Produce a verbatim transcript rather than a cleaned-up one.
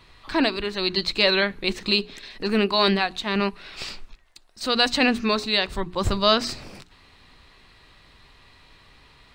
kind of videos that we did together, basically, is gonna go on that channel. So that channel is mostly like for both of us.